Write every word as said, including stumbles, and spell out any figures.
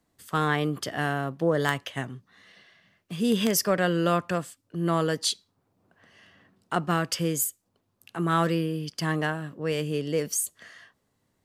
find a boy like him. He has got a lot of knowledge about his Maori Tanga, where he lives.